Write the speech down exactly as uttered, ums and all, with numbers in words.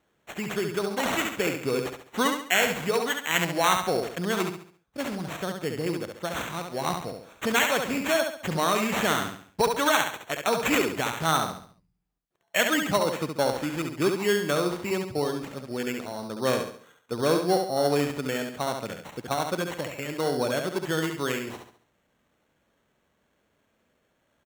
featuring delicious baked goods, fruit, eggs, yogurt, and waffles. And really, who doesn't want to start their day with a fresh hot waffle? Tonight La Quinta, tomorrow you shine. Book direct at L Q dot com. Every college football season, Goodyear knows the importance of winning on the road. The road will always demand confidence, the confidence to handle whatever the journey brings